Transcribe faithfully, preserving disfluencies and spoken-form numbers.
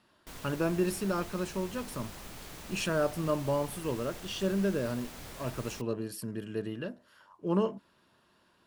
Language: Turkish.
Hani ben birisiyle arkadaş olacaksam iş hayatından bağımsız olarak iş yerinde de hani arkadaş olabilirsin birileriyle. Onu